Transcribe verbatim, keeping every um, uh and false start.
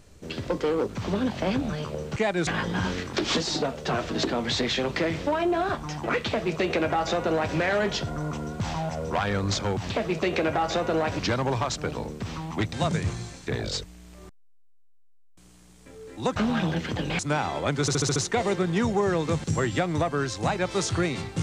Well, David, I want a family. Cat is... I love. This is not the time for this conversation, okay? Why not? I can't be thinking about something like marriage. Ryan's Hope. Can't be thinking about something like... General Hospital. Week loving days. Look, I want to live with a man. Now, and to discover the new world of where young lovers light up the screen.